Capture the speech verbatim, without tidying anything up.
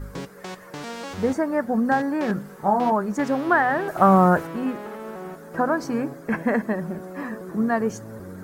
내 생의 봄날님, 어, 이제 정말, 어, 이 결혼식, 봄날의 시,